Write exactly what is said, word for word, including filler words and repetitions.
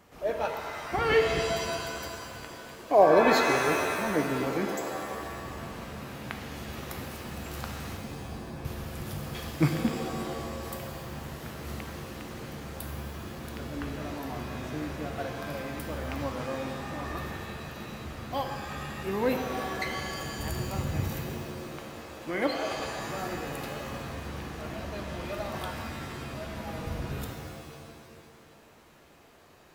Oh, don't be scared. I'll make you nothing. Oh, you wait. Going up?